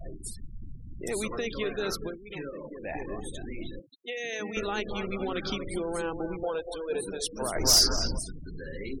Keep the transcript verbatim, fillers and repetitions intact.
Yeah, we think you're this, but we don't think you're that. Yeah, we like you, we want to keep you around, but we want to do it at this price.